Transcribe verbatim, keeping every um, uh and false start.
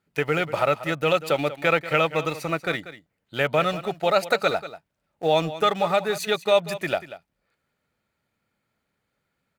ଯେତେବେଳେ ଭାରତୀୟ ଦଳ ଚମତ୍କାର ଖେଳ ପ୍ରଦର୍ଶନ କରି ଲେବାନନକୁ ପରାସ୍ତ କଲା ଓ ଅନ୍ତର୍ମହାଦେଶୀୟ କପ୍ ଜିତିଲା